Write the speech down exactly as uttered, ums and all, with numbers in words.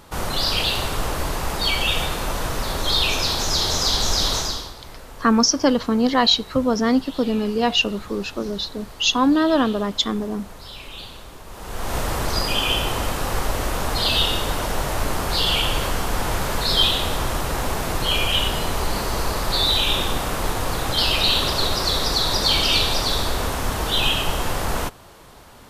تماس تلفنی رشیدپور با زنی که کد ملی‌اش رو به فروش گذاشته. شام ندارم به بچه‌م بدم.